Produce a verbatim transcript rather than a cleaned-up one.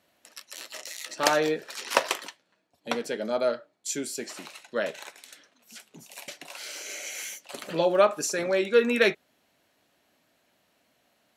tie it, and you're gonna take another two sixty. Right. Blow it up the same way. You're gonna need a